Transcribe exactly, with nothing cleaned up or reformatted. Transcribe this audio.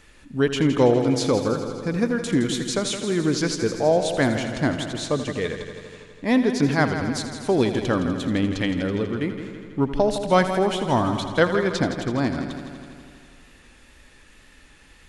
rich in gold and silver, had hitherto successfully resisted all Spanish attempts to subjugate it, and its inhabitants, fully determined to maintain their liberty, repulsed by force of arms every attempt to land.